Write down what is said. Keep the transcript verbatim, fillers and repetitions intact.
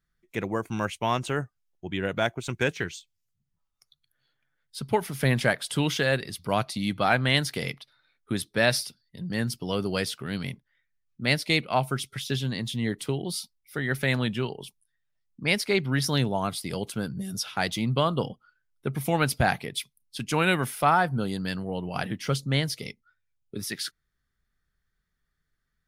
get a word from our sponsor. We'll be right back with some pitchers. Support for Fantrax Toolshed is brought to you by Manscaped, who is best in men's below-the-waist grooming. Manscaped offers precision-engineered tools for your family jewels. Manscaped recently launched the Ultimate Men's Hygiene Bundle, the Performance Package. So join over five million men worldwide who trust Manscaped with its exclusive